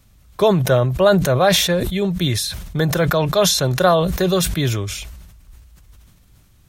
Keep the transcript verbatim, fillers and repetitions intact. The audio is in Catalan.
Compta amb planta baixa i un pis, mentre que el cos central té dos pisos.